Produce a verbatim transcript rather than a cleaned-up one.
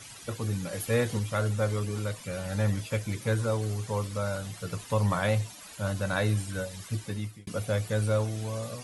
تاخد المقاسات ومش عارف بقى، بيقعد يقول لك آه، هنعمل شكل كذا، وتقعد بقى انت تختار معاه. آه، ده انا عايز الحته دي يبقى فيها كذا و-